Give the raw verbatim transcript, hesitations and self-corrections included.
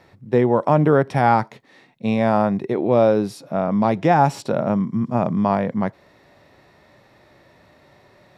They were under attack, and it was uh, my guest, um, uh, my my